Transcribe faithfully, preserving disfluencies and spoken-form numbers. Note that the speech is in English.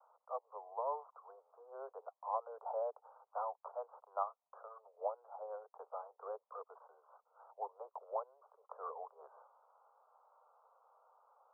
of the loved, revered, and honored head, thou canst not turn one hair to thy dread purposes, or make one feature odious.